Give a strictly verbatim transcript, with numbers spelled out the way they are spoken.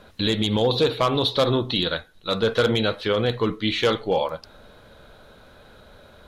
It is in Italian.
Le mimose fanno starnutire, la determinazione colpisce al cuore.